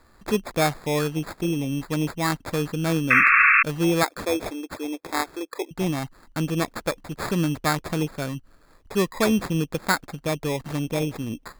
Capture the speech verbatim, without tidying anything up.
Kids therefore of his feelings when his wife chose a moment of relaxation between a carefully cooked dinner and an expected summons by telephone to acquaint him with the fact of their daughter's engagement.